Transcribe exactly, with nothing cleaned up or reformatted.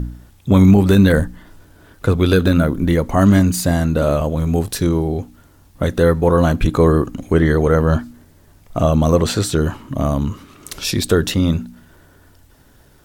when we moved in there, because we lived in the, the apartments, and uh, when we moved to right there, borderline Pico or Whittier or whatever, uh, my little sister, um, she's thirteen.